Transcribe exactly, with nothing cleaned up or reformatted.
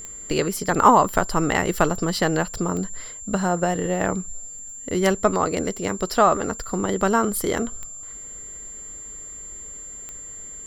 det vid sidan av för att ha med ifall att man känner att man behöver eh, hjälpa magen lite grann på traven att komma i balans igen.